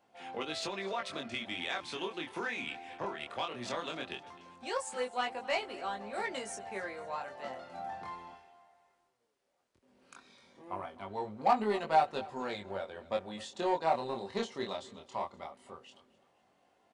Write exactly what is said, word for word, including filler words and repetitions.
Or the Sony Watchman T V, absolutely free. Hurry, quantities are limited. You'll sleep like a baby on your new Superior waterbed. All right, now we're wondering about the parade weather, but we've still got a little history lesson to talk about first.